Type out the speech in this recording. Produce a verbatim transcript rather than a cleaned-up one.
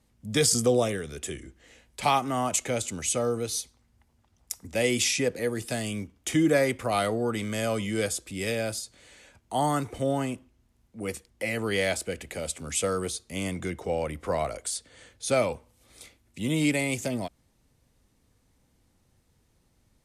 this is the later of the two. Top-notch customer service. They ship everything two-day priority mail, U S P S, on point with every aspect of customer service and good quality products. So, if you need anything like